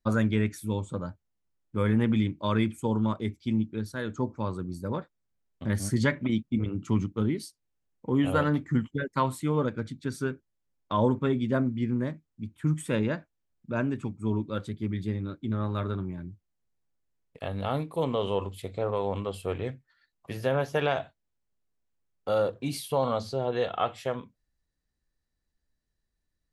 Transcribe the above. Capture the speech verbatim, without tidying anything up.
Bazen gereksiz olsa da. Böyle ne bileyim arayıp sorma, etkinlik vesaire çok fazla bizde var. Hı Yani hı. sıcak bir iklimin çocuklarıyız. O yüzden Evet. hani kültürel tavsiye olarak açıkçası Avrupa'ya giden birine, bir Türkse eğer ben de çok zorluklar çekebileceğine inan- inananlardanım yani. Yani hangi konuda zorluk çeker bak onu da söyleyeyim. Bizde mesela e, iş sonrası hadi akşam